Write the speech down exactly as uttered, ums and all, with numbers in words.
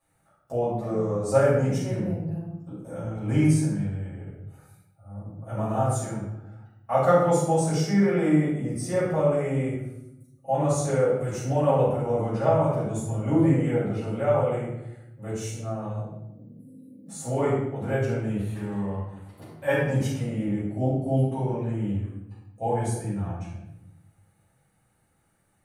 pod zajedničkim licem ili emanacijom. A kako smo se širili i cijepali, ona se već morala prilagođavati, odnosno ljudi je doživljavali već na svoj određenih etnički ili kulturni povijesni način.